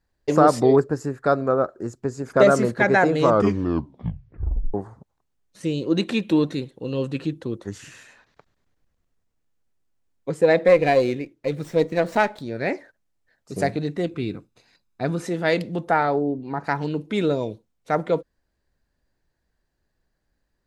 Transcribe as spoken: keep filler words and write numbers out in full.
E Sabor você, especificado- especificadamente, porque tem vários. especificadamente, sim, o de quitute, o novo de quitute. Ixi, Você vai pegar ele, aí você vai tirar o saquinho, né? O sim. saquinho de tempero. Aí você vai botar o macarrão no pilão. Sabe o que é o